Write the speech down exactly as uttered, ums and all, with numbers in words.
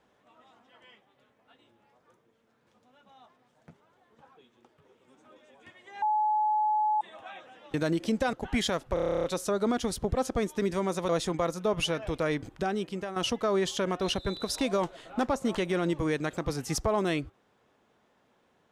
Dani Quintana, Kupisza podczas całego meczu. Współpraca pomiędzy tymi dwoma zawodniczyła się bardzo dobrze. Tutaj Dani Quintana szukał jeszcze Mateusza Piątkowskiego. Napastnik Jagiellonii był jednak na pozycji spalonej.